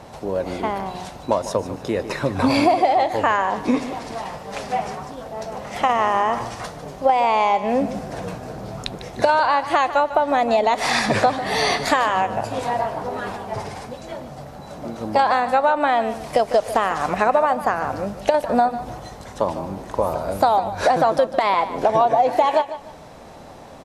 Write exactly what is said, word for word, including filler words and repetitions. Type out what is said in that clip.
ควรเหมาะสมเกียรติกับน้องค่ะค่ะแหวนก็อาคาก็ประมาณนี้แหละค่ะก็ค่ะก็อาก็ประมาณเกือบเกือบสามค่ะก็ประมาณสามก็เนาะสองกว่าสองสองจุดแปดแล้วพอไอ้แซก